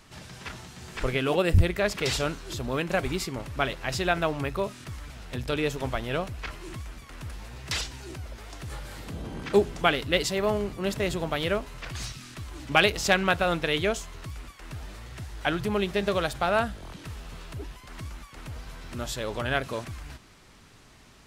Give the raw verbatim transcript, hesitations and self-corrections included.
Porque luego de cerca es que son se mueven rapidísimo. Vale, a ese le han dado un meco, el Toli de su compañero. Uh, vale, le, se ha llevado un, un este de su compañero. Vale, se han matado entre ellos. Al último lo intento con la espada. No sé, o con el arco.